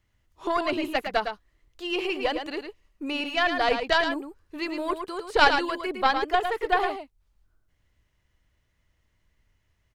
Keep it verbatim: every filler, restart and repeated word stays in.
ਹੋ ਨਹੀਂ ਸਕਦਾ! ਕੀ ਇਹ ਯੰਤਰ ਮੇਰੀਆਂ ਲਾਈਟਾਂ ਨੂੰ ਰਿਮੋਟ ਤੋਂ ਚਾਲੂ ਅਤੇ ਬੰਦ ਕਰ ਸਕਦਾ ਹੈ?